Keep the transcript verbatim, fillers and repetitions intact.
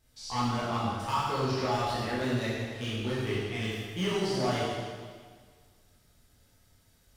on the on the tacos drops and everything that came with it, and it feels like